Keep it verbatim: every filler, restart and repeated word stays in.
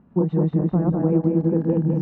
Wish, wish, wish, wish, wish, wish, wish, wish, wish,